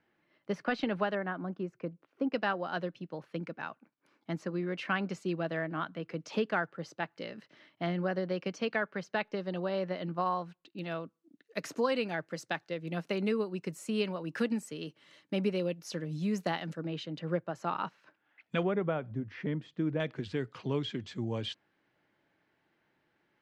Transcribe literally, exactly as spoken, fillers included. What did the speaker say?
this question of whether or not monkeys could think about what other people think about. And so we were trying to see whether or not they could take our perspective and whether they could take our perspective in a way that involved, you know, exploiting our perspective. You know, if they knew what we could see and what we couldn't see, maybe they would sort of use that information to rip us off. Now, what about, do chimps do that? Because they're closer to us.